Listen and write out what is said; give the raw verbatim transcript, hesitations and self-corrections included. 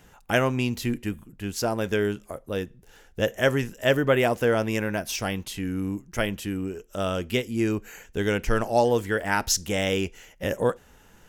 I don't mean to to to sound like there's like that every everybody out there on the internet's trying to trying to uh, get you. They're going to turn all of your apps gay, or